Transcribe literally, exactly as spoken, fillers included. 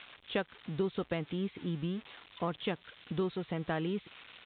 چک دو سو پینتیس E B اور چک دو سو سینتالیس